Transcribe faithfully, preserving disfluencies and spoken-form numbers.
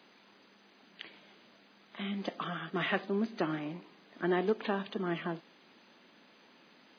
And uh, my husband was dying, and I looked after my husband.